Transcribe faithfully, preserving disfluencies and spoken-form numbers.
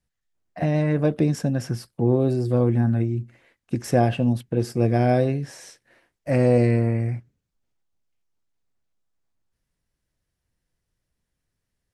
É, vai pensando nessas coisas, vai olhando aí o que que você acha nos preços legais. É,